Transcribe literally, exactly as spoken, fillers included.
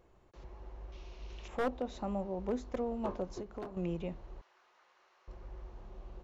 фото самого быстрого мотоцикла в мире